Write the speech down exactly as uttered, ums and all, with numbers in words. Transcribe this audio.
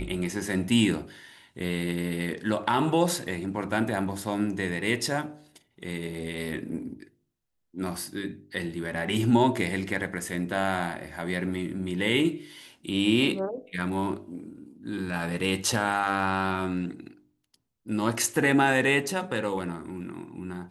en ese sentido. Eh, lo, ambos, es importante, ambos son de derecha. Eh, nos- el liberalismo, que es el que representa eh, Javier Mi- Milei, y, Ujú. digamos, la derecha, mm, no extrema derecha, pero bueno, un- una